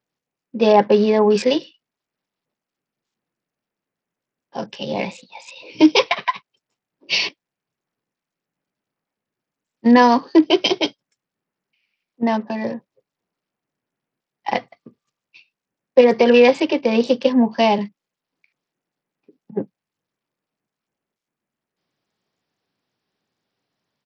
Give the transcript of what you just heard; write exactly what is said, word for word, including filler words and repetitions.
¿De apellido Weasley? Ok, ahora sí ya sé. No, no, pero, ah, pero te olvidaste que te dije que es mujer.